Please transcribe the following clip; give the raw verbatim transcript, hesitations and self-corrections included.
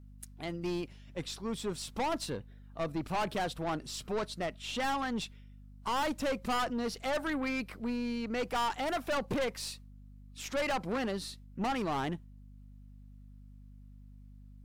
and the exclusive sponsor of the Podcast One Sportsnet Challenge. I take part in this every week. We make our N F L picks, straight up winners, money line.